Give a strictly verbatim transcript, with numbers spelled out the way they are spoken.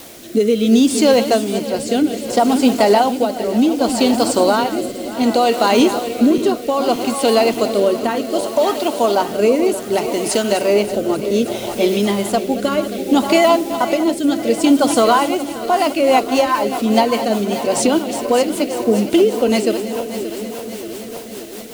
Desde el inicio de esta administración ya hemos instalado cuatro mil doscientos hogares en todo el país, muchos por los kits solares fotovoltaicos, otros por las redes, la extensión de redes como aquí en Minas de Zapucay. Nos quedan apenas unos trescientos hogares para que de aquí al final de esta administración poderse cumplir con ese objetivo.